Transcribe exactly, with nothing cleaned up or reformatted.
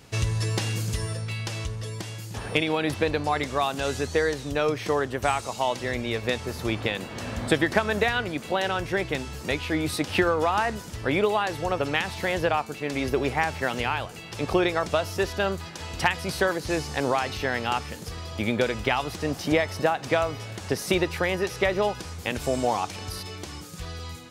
Anyone who's been to Mardi Gras knows that there is no shortage of alcohol during the event this weekend. So if you're coming down and you plan on drinking, make sure you secure a ride or utilize one of the mass transit opportunities that we have here on the island, including our bus system, taxi services, and ride-sharing options. You can go to galveston T X dot gov to see the transit schedule and for more options.